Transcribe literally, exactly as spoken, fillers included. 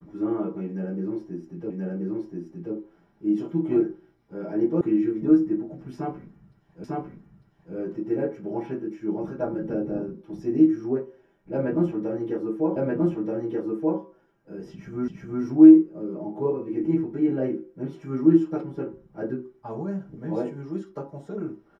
cousin, quand il venait à la maison, c'était top. Il venait à la maison, c'était top. Et surtout que euh, à l'époque, les jeux vidéo, c'était beaucoup plus simple. Euh, simple. Euh, T'étais là, tu branchais, tu rentrais ta, ta, ta, ton C D, tu jouais. Là maintenant sur le dernier Gears of War, là maintenant sur le dernier Gears of War, euh, si tu veux, si tu veux jouer euh, en coop avec quelqu'un, il faut payer le live. Même si tu veux jouer sur ta console à deux. Ah ouais, même ouais. si tu veux jouer sur ta console.